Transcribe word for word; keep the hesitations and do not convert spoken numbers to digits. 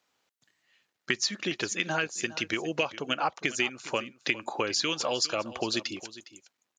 Bezüglich des Inhalts sind die Beobachtungen abgesehen von den Kohäsionsausgaben positiv.